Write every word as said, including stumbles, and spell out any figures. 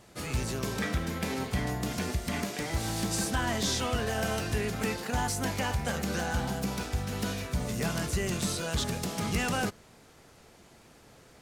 Видел. Знаешь, Оля, ты прекрасна, как тогда. Я надеюсь, Сашка, не в